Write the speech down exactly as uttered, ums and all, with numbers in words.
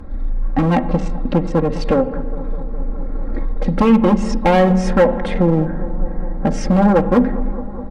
and that just gives it a stalk. To do this, I swap to a smaller hook